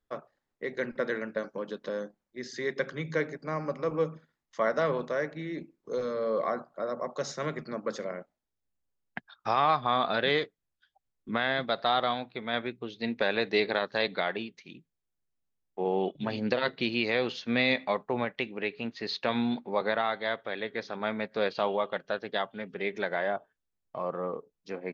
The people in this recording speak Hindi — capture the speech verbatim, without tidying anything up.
एक घंटा डेढ़ घंटा में पहुंच जाता है। इससे तकनीक का कितना मतलब फायदा होता है कि अ, आज आज आपका समय कितना बच रहा है। हाँ हाँ, अरे मैं बता रहा हूँ कि मैं भी कुछ दिन पहले देख रहा था, एक गाड़ी थी, वो हम्म। महिंद्रा की ही है, उसमें ऑटोमेटिक ब्रेकिंग सिस्टम वगैरह आ गया। पहले के समय में तो ऐसा हुआ करता था कि आपने ब्रेक लगाया और जो है